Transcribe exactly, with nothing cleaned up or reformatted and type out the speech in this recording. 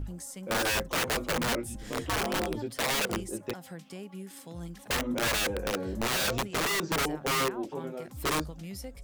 Single performance leading up to the release of her debut full-length album. The album is out now on Get Physical Music.